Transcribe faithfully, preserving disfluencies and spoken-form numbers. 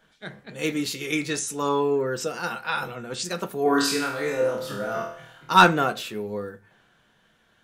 Maybe she ages slow or so. I, I don't know. She's got the Force, you know. Maybe that helps her out. I'm not sure.